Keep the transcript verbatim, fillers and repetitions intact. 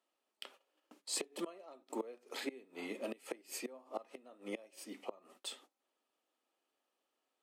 Sut mae agwedd rhieni yn effeithio ar hunaniaeth i plant?